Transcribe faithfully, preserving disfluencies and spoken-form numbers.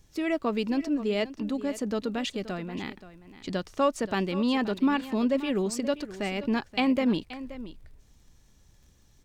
Zyre Covid nëntëmbëdhjetë duket se do të bashkëjetojë me ne, që do të thotë se pandemia do të marrë fund dhe virusi do të kthehet në endemik.